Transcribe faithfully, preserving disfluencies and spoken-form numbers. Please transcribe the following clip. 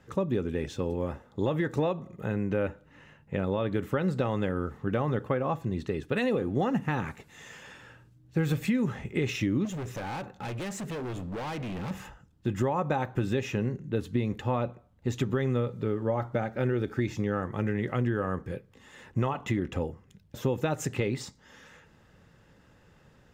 club the other day. So uh, love your club, and uh, yeah, a lot of good friends down there. We're down there quite often these days. But anyway, one hack. There's a few issues with that. I guess if it was wide enough, the drawback position that's being taught is to bring the, the rock back under the crease in your arm, under your, under your armpit, not to your toe. So if that's the case,